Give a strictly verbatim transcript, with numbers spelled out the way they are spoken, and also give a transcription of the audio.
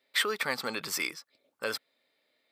sexually transmitted disease that is